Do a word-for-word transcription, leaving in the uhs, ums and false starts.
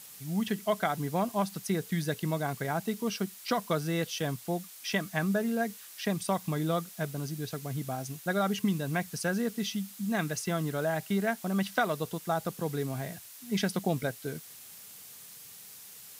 Úgy, hogy akármi van, azt a célt tűzze ki magánk a játékos, hogy csak azért sem fog sem emberileg, sem szakmailag ebben az időszakban hibázni. Legalábbis mindent megtesz ezért, és így nem veszi annyira lelkére, hanem egy feladatot lát a probléma helyett. És ezt a komplett